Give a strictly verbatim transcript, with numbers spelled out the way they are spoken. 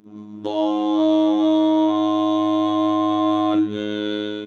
ضال